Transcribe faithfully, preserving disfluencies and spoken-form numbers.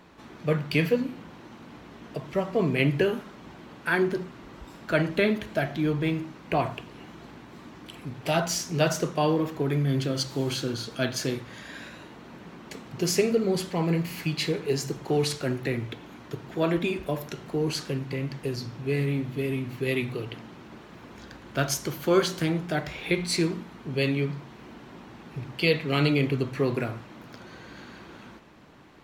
But given a proper mentor and the content that you're being taught, that's that's the power of Coding Ninja's courses, I'd say. The single most prominent feature is the course content. The quality of the course content is very, very, very good. That's the first thing that hits you when you get running into the program.